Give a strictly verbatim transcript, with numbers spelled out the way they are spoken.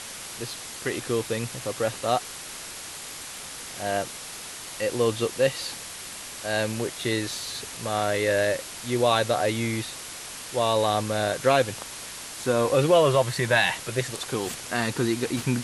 this pretty cool thing. If I press that, uh, it loads up this, um, which is my uh, U I that I use while I'm uh, driving. So as well as obviously there, but this looks cool because uh, you can